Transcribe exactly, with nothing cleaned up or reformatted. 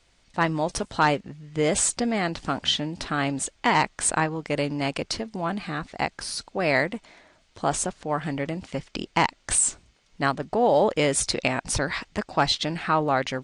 If I multiply this demand function times x, I will get a negative one half x squared plus a four hundred fifty x. Now the goal is to answer the question, how large are